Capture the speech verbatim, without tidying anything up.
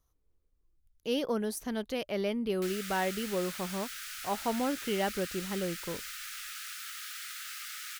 এই অনুষ্ঠানতে এলেন দেউৰী বাৰ্ডি বড়োসহ অসমৰ ক্ৰীড়া প্ৰতিভালৈকো